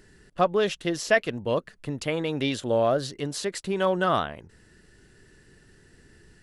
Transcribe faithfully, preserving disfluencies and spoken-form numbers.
published his second book containing these laws in sixteen oh nine.